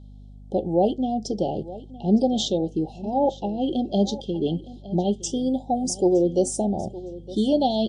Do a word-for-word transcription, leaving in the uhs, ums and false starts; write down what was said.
But right now today, I'm going to share with you how I am educating my teen homeschooler this summer. He and I